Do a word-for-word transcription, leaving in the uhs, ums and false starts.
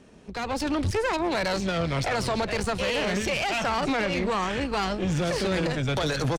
bocado vocês não precisavam, era, não, nós era só uma terça-feira. É, é só, igual, igual. Exatamente. Olha,